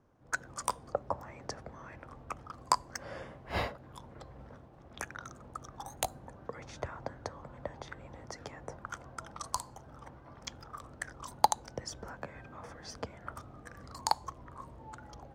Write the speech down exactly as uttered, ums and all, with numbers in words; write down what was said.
a client of mine reached out and told me that she needed to get this blackhead off her skin.